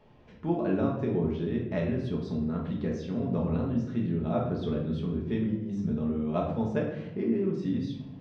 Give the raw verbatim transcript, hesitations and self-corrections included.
pour l'interroger, elle, sur son implication dans l'industrie du rap, sur la notion de féminisme dans le rap français et aussi